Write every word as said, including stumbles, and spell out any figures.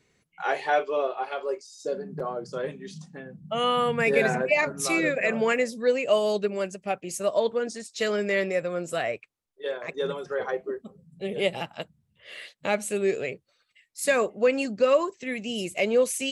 I have uh I have like seven dogs, so I understand. Oh my yeah, goodness. We have two, and one is really old and one's a puppy. So the old one's just chilling there and the other one's like, yeah, the other one's very hyper. Yeah. Yeah, absolutely. So when you go through these, and you'll see